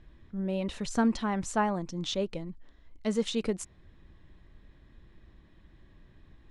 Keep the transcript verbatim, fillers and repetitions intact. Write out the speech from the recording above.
remained for some time silent and shaken, as if she could